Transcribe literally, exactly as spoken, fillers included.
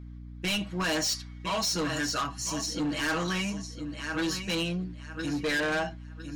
Bank West also has offices in Adelaide, Brisbane, Canberra,